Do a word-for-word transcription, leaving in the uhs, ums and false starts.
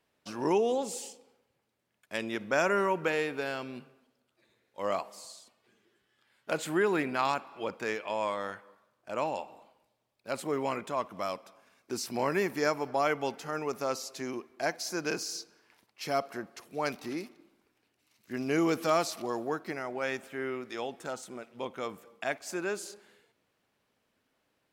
rules, and you better obey them or else. That's really not what they are at all. That's what we want to talk about this morning. If you have a Bible, turn with us to Exodus chapter twenty. If you're new with us, we're working our way through the Old Testament book of Exodus.